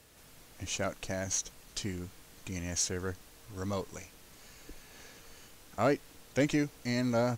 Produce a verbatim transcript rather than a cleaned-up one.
and shoutcast to D N S server remotely. Alright, thank you, and uh,